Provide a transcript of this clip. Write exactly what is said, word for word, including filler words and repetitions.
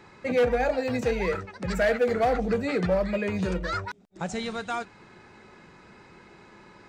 गिर दो यार, मुझे नहीं चाहिए, मेरी साइड पे गिरवाओ गुरुजी, बहुत मतलब इधर। अच्छा ये बताओ